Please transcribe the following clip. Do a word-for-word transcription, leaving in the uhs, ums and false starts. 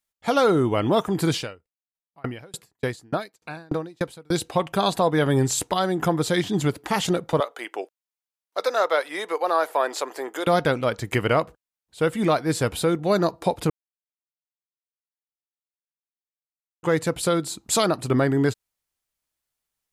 Hello and welcome to the show. I'm your host, Jason Knight, and on each episode of this podcast, I'll be having inspiring conversations with passionate product people. I don't know about you, but when I find something good, I don't like to give it up. So if you like this episode, why not pop to great episodes, sign up to the mailing list,